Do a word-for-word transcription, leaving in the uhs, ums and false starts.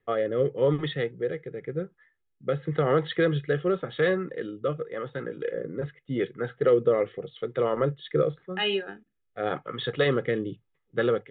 اه يعني هو هو مش هيجبرك كده كده، بس انت لو ما عملتش كده مش هتلاقي فرص عشان الضغط. يعني مثلا ال- الناس كتير، ناس كتير قوي بتدور على الفرص، فانت لو ما عملتش كده اصلا ايوه. آه، مش هتلاقي مكان ليك. ده اللي